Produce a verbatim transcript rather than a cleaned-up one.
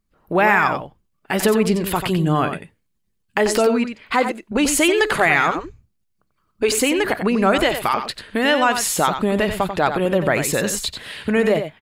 Wow. As, As though we didn't, didn't fucking know. know. As, As though we had... We've seen The Crown. We've seen The Crown. We know they're fucked. We know their lives suck. We know they're fucked up. We know they're racist. We know they're